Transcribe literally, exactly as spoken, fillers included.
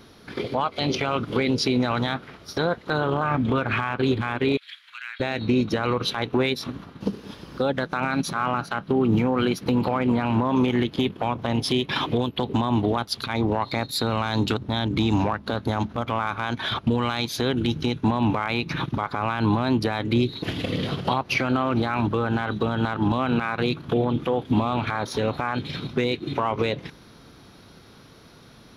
Potential green sinyalnya setelah berhari-hari berada di jalur sideways. Kedatangan salah satu new listing coin yang memiliki potensi untuk membuat skyrocket selanjutnya di market yang perlahan mulai sedikit membaik, bakalan menjadi optional yang benar-benar menarik untuk menghasilkan big profit.